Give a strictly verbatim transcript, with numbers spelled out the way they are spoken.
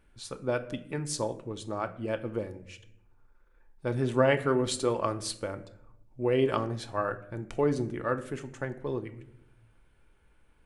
so that the insult was not yet avenged, that his rancor was still unspent, weighed on his heart, and poisoned the artificial tranquility